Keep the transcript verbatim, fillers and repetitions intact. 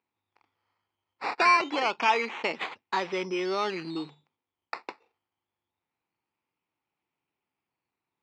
Star girl carry first as dem dey run relay.